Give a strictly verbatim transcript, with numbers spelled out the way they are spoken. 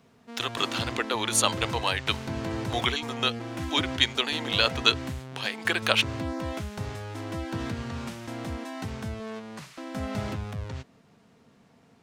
ഇത്ര പ്രധാനപ്പെട്ട ഒരു സംരംഭമായിട്ടും മുകളിൽ നിന്ന് ഒരു പിന്തുണയും ഇല്ലാത്തത് ഭയങ്കര കഷ്ടം.